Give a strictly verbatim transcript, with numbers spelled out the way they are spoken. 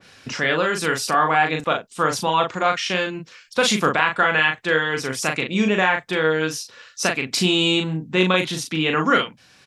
trailers or Star Wagons, but for a smaller production, especially for background actors or second unit actors, second team, they might just be in a room.